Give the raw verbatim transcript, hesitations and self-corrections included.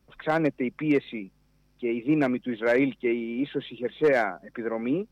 αυξάνεται η πίεση και η δύναμη του Ισραήλ και η ίσως η χερσαία επιδρομή,